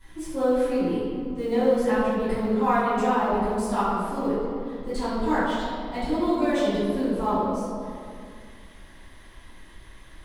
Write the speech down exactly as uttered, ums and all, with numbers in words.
flow freely. The nose, after becoming hard and dry, becomes stock of fluid, the tongue parched, and total aversion to food follows.